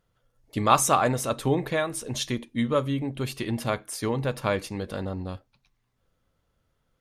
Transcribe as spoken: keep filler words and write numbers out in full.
Die Masse eines Atomkerns entsteht überwiegend durch die Interaktion der Teilchen miteinander.